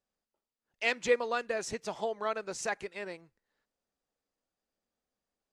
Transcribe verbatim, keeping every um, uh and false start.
M J Melendez hits a home run in the second inning.